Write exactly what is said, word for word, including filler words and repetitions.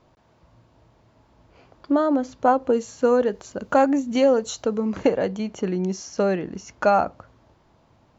мама с папой ссорятся как сделать чтобы мои родители не ссорились как